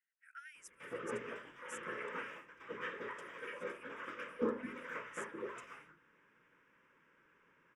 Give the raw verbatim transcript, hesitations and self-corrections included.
Her eyes were fixed upon the sky. Her breath came quickly and regularly, so too.